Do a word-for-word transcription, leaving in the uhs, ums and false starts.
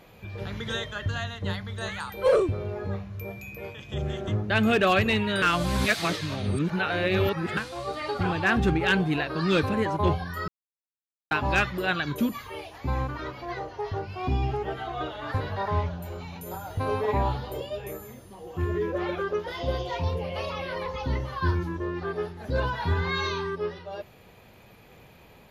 Anh Minh Lê cười tươi lên nhỉ, anh Minh Lê nhỉ. Đang hơi đói nên nào nhắc quá ngủ lại nhưng mà đang chuẩn bị ăn thì lại có người phát hiện ra tôi. Tạm gác bữa ăn lại một chút.